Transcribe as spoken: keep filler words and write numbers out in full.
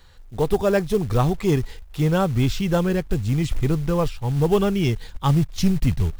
গতকাল একজন গ্রাহকের কেনা বেশি দামের একটা জিনিস ফেরত দেওয়ার সম্ভাবনা নিয়ে আমি চিন্তিত।